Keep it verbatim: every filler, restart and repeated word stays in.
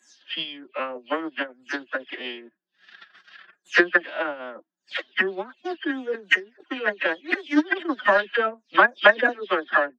to uh, one of them, there's like a, there's like a, you're walking through basically like a, you know, you went to a car show? My, my dad was on a car